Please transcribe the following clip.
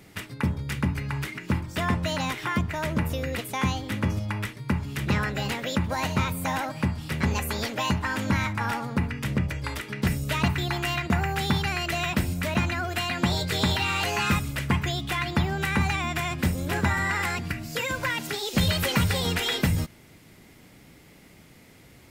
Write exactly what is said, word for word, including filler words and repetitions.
So I fit a hard coat to the touch. Now I'm gonna reap what I sow. I'm not seeing red on my own. Got a feeling that I'm going under, but I know that I'll make it out alive. If I quit calling you my lover, move on. You watch me bleed until I can't breathe.